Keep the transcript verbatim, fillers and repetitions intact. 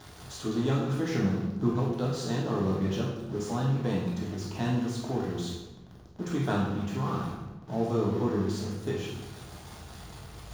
To the young fisherman who helped us and our luggage up the slimy bank to his canvas quarters, which we found to be dry, although odorous of fish.